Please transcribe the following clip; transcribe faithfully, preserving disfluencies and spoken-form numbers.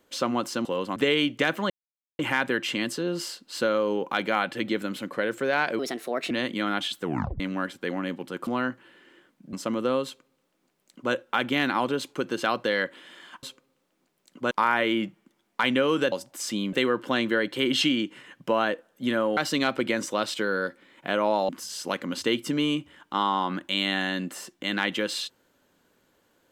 somewhat similar clothes on. They definitely had their chances, so I got to give them some credit for that. It was unfortunate, you know, not just the game works that they weren't able to clear some of those. But again, I'll just put this out there. But I I know that it seemed they were playing very cagey, but, you know, pressing up against Leicester at all, it's like a mistake to me. Um, and and I just